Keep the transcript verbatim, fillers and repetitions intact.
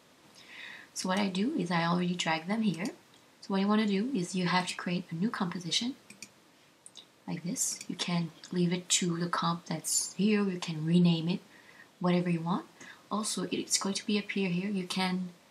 So what I do is I already drag them here. So what you want to do is you have to create a new composition like this. You can leave it to the comp that's here. You can rename it, whatever you want. Also, it's going to be appear here. You can